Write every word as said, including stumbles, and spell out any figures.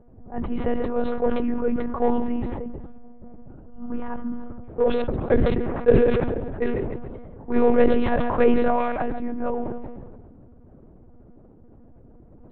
And he said to us, what are you going to call these things? We haven't thought of it. We already have Quasar, as you know.